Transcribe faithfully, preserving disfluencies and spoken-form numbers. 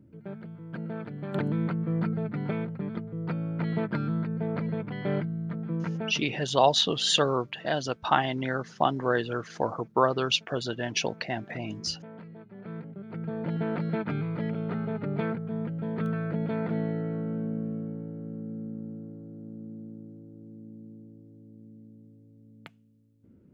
She has also served as a pioneer fundraiser for her brother's presidential campaigns.